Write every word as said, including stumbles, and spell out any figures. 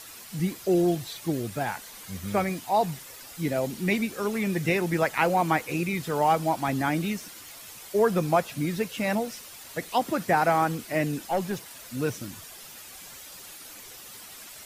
the old school back. Mm-hmm. So, I mean, I'll, you know, maybe early in the day it'll be like, I want my eighties or I want my nineties or the Much Music channels. Like, I'll put that on and I'll just listen.